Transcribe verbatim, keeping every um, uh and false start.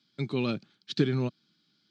kole štyri nula.